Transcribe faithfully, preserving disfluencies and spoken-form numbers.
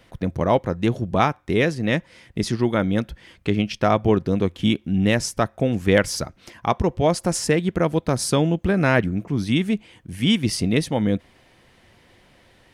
temporal para derrubar a tese, né, nesse julgamento que a gente está abordando aqui nesta conversa. A proposta segue para votação no plenário, inclusive vive-se nesse momento